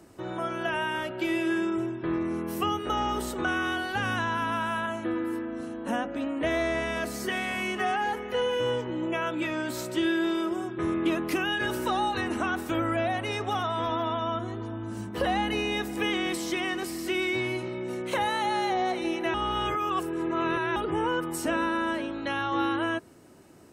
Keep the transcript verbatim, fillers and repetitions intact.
Like you for most of my life. Happiness ain't a thing I'm used to. You could have fallen hard for anyone. Plenty of fish in the sea. Hey, now roof my lifetime. Now I